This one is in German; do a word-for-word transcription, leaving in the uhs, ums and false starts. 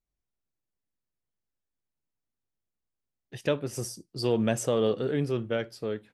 Ich glaube, es ist so ein Messer oder irgend so ein Werkzeug.